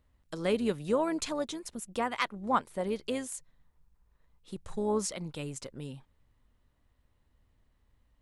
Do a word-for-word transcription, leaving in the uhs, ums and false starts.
A lady of your intelligence must gather at once that it is—" He paused and gazed at me.